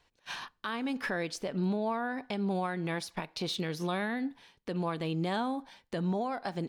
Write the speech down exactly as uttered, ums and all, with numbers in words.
I'm encouraged that more and more nurse practitioners learn, the more they know, the more of an